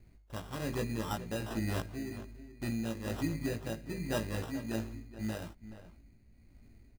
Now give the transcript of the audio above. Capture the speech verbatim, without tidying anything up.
فخرج ابن عباس يقول إن الرزية إلا الرزية ما